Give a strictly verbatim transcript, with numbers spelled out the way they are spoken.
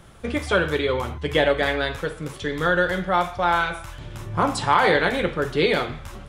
The Kickstarter video one. The Ghetto Gangland Christmas Tree Murder improv class. I'm tired, I need a per diem.